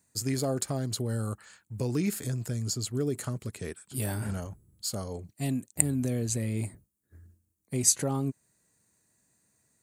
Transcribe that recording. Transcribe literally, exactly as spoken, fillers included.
These are times where belief in things is really complicated. Yeah. You know, so. And, and there's a, a strong